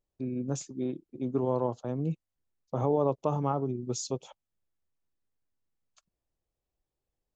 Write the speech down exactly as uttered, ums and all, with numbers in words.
الناس اللي بيجروا وراه، فاهمني؟ فهو ربطها معاه بال- بالصدفة.